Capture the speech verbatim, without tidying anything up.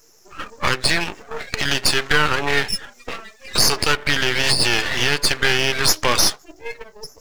Один или тебя они затопили везде, я тебя еле спас.